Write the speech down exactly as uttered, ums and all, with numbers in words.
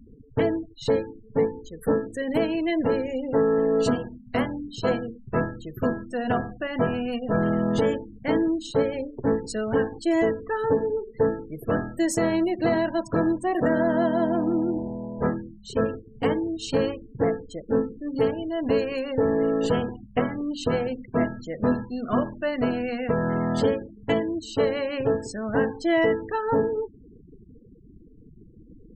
en shake je voeten heen en weer. Shake en shake je voeten op en neer. Shake en shake, zo hard je kan. Je voeten zijn nu klaar, wat komt er dan? Shake en shake met je voeten heen en weer. Shake en shake met je voeten op en neer. Shake en shake, zo hard je kan.